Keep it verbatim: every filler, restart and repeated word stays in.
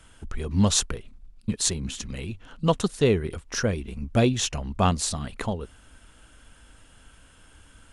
It must be, it seems to me, not a theory of trading based on bad psychology.